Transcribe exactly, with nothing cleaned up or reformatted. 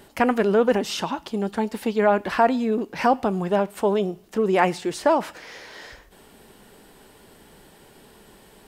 kind of a little bit of shock, you know, trying to figure out how do you help them without falling through the ice yourself.